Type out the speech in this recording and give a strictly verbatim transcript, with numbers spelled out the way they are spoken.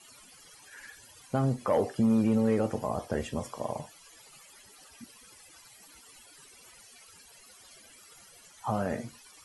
なんかお気に入りの映画とかあったりしますか？はい。